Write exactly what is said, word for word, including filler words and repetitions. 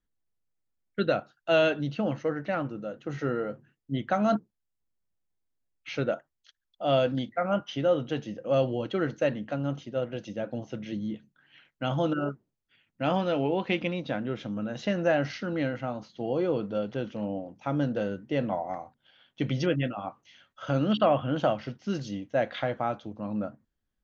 是的，呃，你听我说是这样子的，就是你刚刚是的，呃，你刚刚提到的这几家，呃，我就是在你刚刚提到的这几家公司之一。然后呢，然后呢，我我可以跟你讲，就是什么呢？现在市面上所有的这种他们的电脑啊，就笔记本电脑啊，很少很少是自己在开发组装的。